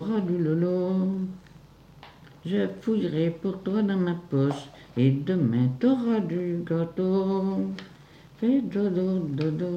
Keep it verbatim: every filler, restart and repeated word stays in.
Oh du lolo, je fouillerai pour toi dans ma poche et demain t'auras du gâteau. Fais dodo dodo.